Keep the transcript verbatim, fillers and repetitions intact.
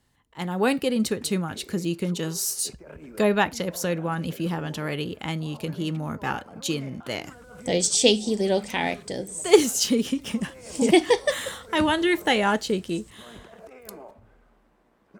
And I won't get into it too much because you can just go back to episode one if you haven't already, and you can hear more about Jin there. Those cheeky little characters. Those cheeky characters. Yeah. I wonder if they are cheeky.